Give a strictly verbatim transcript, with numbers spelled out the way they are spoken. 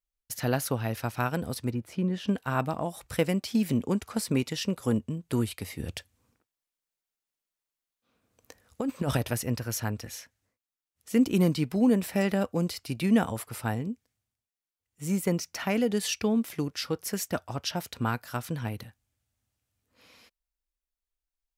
Das Thalasso-Heilverfahren aus medizinischen, aber auch präventiven und kosmetischen Gründen durchgeführt. Und noch etwas Interessantes. Sind Ihnen die Buhnenfelder und die Düne aufgefallen? Sie sind Teile des Sturmflutschutzes der Ortschaft Markgrafenheide.